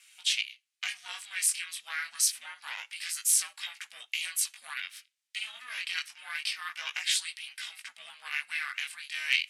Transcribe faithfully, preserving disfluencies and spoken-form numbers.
I love my Skims wireless formula because it's so comfortable and supportive. The older I get, the more I care about actually being comfortable in what I wear every day.